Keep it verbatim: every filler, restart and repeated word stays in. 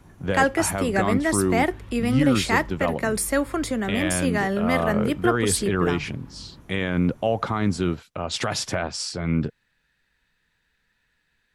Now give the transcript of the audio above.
Cal que estiga ben despert i ben greixat perquè el seu funcionament siga el més rendible possible. And all kinds of uh, stress tests and